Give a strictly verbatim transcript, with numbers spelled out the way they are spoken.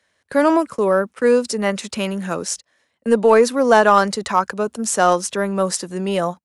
Colonel McClure proved an entertaining host, and the boys were led on to talk about themselves during most of the meal.